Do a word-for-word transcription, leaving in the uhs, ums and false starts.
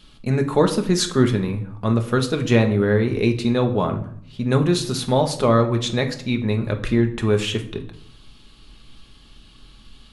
In the course of his scrutiny, on the first of January, eighteen oh one, he noticed a small star which next evening appeared to have shifted.